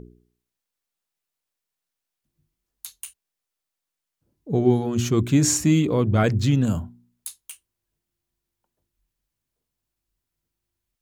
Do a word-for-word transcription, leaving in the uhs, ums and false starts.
Òwòrò ṣòkí sí ọgbà jìnnà.